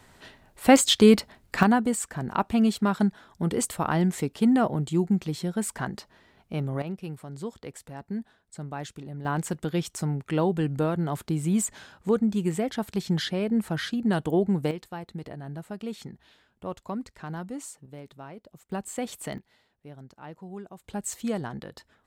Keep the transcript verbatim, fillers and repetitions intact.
Fest steht, Cannabis kann abhängig machen und ist vor allem für Kinder und Jugendliche riskant. Im Ranking von Suchtexperten, zum Beispiel im Lancet-Bericht zum Global Burden of Disease, wurden die gesellschaftlichen Schäden verschiedener Drogen weltweit miteinander verglichen. Dort kommt Cannabis weltweit auf Platz sechzehn, während Alkohol auf Platz vier landet.